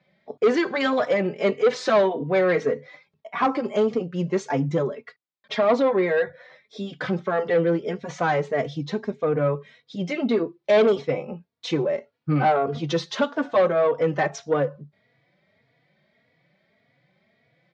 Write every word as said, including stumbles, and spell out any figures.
Is it real? And, and if so, where is it? How can anything be this idyllic? Charles O'Rear, he confirmed and really emphasized that he took the photo. He didn't do anything to it. Hmm. Um, he just took the photo, and that's what